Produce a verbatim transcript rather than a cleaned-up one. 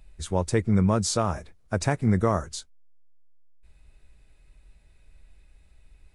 while taking the mud side, attacking the guards.